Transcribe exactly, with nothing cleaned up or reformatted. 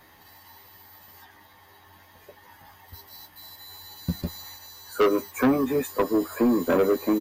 So it changes the whole thing that everything